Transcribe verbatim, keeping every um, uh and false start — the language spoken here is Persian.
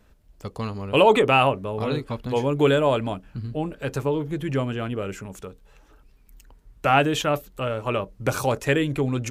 فکر کنم آره. حالا اوکی به هر حال به عنوان گلر آلمان اون اتفاقی که تو جام جهانی براشون افتاد، بعدش رفت حالا به خاطر اینکه اونو